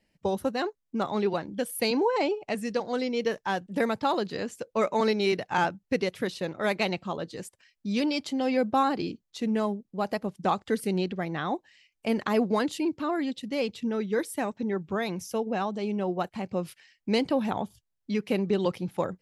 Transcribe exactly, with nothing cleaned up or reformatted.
both of them, not only one. The same way as you don't only need a, a dermatologist or only need a pediatrician or a gynecologist. You need to know your body to know what type of doctors you need right now. And I want to empower you today to know yourself and your brain so well that you know what type of mental health you can be looking for.